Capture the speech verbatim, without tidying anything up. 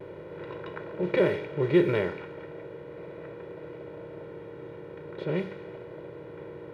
Okay, we're getting there. See?